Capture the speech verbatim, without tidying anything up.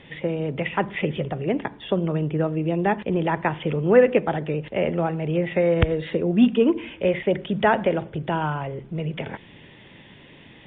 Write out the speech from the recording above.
eh, de esas seiscientas viviendas. Son noventa y dos viviendas en el A K cero nueve, que para que eh, los almerienses se ubiquen, es cerquita del Hospital Mediterráneo.